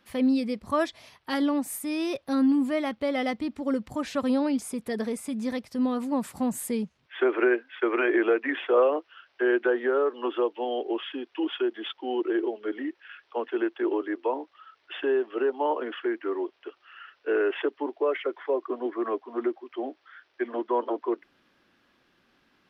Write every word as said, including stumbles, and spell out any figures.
famille et des proches, a lancé un nouvel appel à la paix pour le Proche-Orient. Il s'est adressé directement à vous en français. C'est vrai, c'est vrai, il a dit ça. Et d'ailleurs, nous avons aussi tous ces discours et homélies quand il était au Liban. C'est vraiment une feuille de route. Euh, c'est pourquoi chaque fois que nous venons, que nous l'écoutons, il nous donne encore